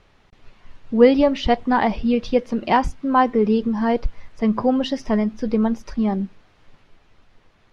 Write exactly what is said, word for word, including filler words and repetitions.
William Shatner erhielt hier zum ersten Mal Gelegenheit, sein komisches Talent zu demonstrieren.